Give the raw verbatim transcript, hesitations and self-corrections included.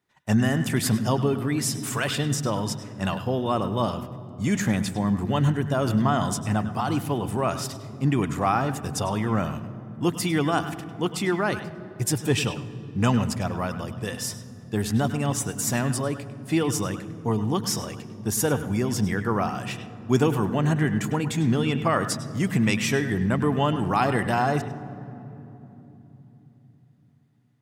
And then, through some elbow grease, fresh installs, and a whole lot of love, you transformed one hundred thousand miles and a body full of rust into a drive that's all your own. Look to your left. Look to your right. It's official. No one's got a ride like this. There's nothing else that sounds like, feels like, or looks like the set of wheels in your garage. With over one hundred twenty-two million parts, you can make sure your number one ride or die